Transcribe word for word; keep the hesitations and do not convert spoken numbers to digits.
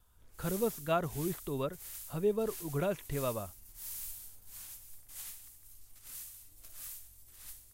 खर्वस गार होईस्तोवर हवेवर उघडाच ठेवावा.